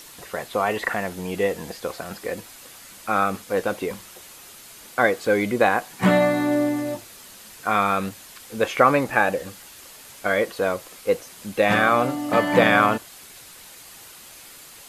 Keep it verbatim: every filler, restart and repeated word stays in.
fret. So I just kind of mute it and it still sounds good. Um, but it's up to you. Alright, so you do that. Um, the strumming pattern. Alright, so it's down, up, down.